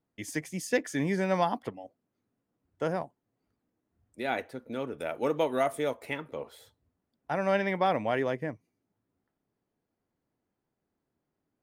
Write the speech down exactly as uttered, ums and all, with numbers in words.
He's sixty-six and he's in an optimal. The hell? Yeah, I took note of that. What about Rafael Campos? I don't know anything about him. Why do you like him?